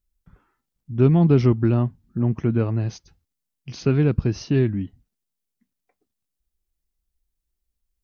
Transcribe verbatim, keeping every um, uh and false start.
Demande à Jobelin, l'oncle d'Ernest, il savait l'apprécier, lui.